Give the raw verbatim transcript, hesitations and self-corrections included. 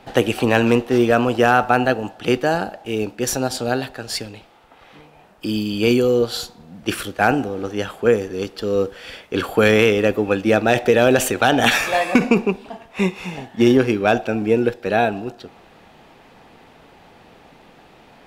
Hasta que finalmente, digamos, ya banda completa, eh, empiezan a sonar las canciones. Y ellos disfrutando los días jueves. De hecho, el jueves era como el día más esperado de la semana. Claro. Y ellos igual también lo esperaban mucho.